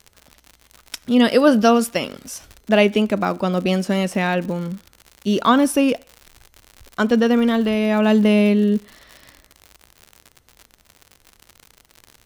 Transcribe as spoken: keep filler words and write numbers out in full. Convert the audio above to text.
you know, it was those things that I think about cuando pienso en ese álbum. Y honestly, antes de terminar de hablar de él,